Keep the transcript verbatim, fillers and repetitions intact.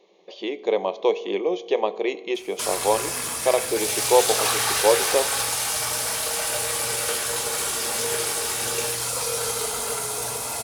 Χ, κρεμαστό χείλος και μακρύ ίσιο σαγόνι, χαρακτηριστικό αποφασιστικότητας.